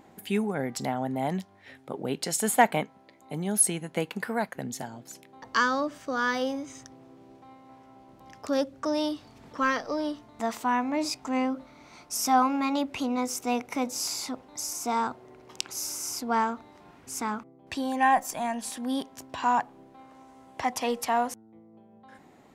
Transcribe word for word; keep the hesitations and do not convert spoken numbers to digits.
a few words now and then, but wait just a second and you'll see that they can correct themselves. The owl flies quickly, quietly. The farmers grew so many peanuts they could sell, swell, sell. Peanuts and sweet pot potatoes.